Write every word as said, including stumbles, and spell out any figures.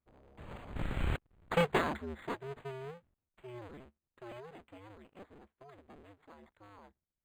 two thousand seventeen Camry. Toyota Camry is an affordable midsize car.